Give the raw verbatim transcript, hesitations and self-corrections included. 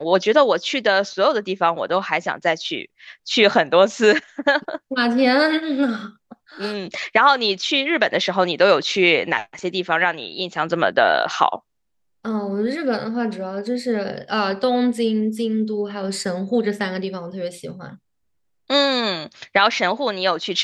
我觉得我去的所有的地方，我都还想再去，去很多次。我天呐！嗯，然后你去日本的时候，你都有去哪些地方让你印象这么的好？嗯，我们日本的话，主要就是呃东京、京都还有神户这三个地方，我特别喜欢。嗯，然后神户你有去